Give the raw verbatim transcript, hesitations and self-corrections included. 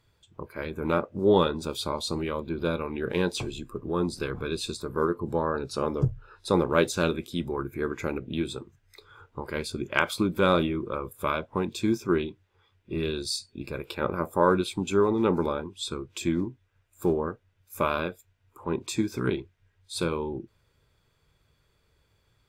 Okay, they're not ones. I saw some of y'all do that on your answers. You put ones there, but it's just a vertical bar, and it's on the it's on the right side of the keyboard if you're ever trying to use them. Okay, so the absolute value of five point two three is, you got to count how far it is from zero on the number line. So two, four, five point two three. So